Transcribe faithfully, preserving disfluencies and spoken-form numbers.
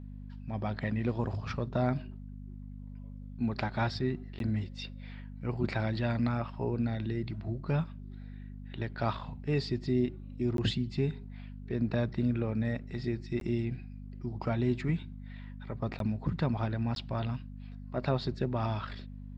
mabaka ne le gore go shota motlakase le metsi mme go tlhaga jaana go na le dibuka le kago e setse e rusitse penta ya teng lone e setse e utlwaletswe re batla mokhuduthamaga le masepala ba tlhalosetse baagi